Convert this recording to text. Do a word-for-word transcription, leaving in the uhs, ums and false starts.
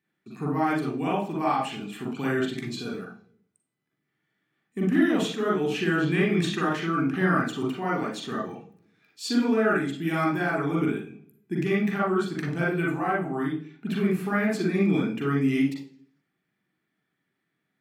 It provides a wealth of options for players to consider. Imperial Struggle shares naming structure and parents with Twilight Struggle. Similarities beyond that are limited. The game covers the competitive rivalry between France and England during the